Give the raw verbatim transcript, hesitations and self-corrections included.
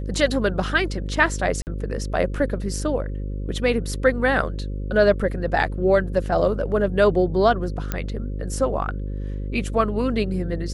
The gentleman behind him chastised him for this by a prick of his sword, which made him spring round. Another prick in the back warned the fellow that one of noble blood was behind him, and so on, each one wounding him in his